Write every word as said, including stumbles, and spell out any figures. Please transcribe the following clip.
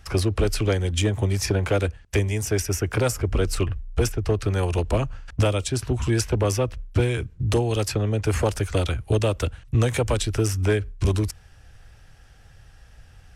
scăzut prețul la energie în condițiile în care tendința este să crească prețul peste tot în Europa, dar acest lucru este bazat pe două raționamente foarte clare. Odată, noi capacități de producție